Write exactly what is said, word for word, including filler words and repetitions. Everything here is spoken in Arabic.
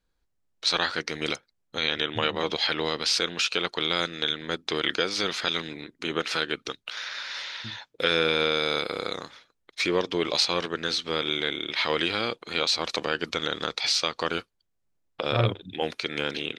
بصراحة كانت جميلة. يعني المية مم. برضه حلوة، بس هي المشكلة كلها إن المد والجزر فعلا بيبان فيها جدا. آه، في برضه الآثار بالنسبة اللي حواليها، هي آثار طبيعية جدا لأنها تحسها قرية. آه، ايوه. ممكن يعني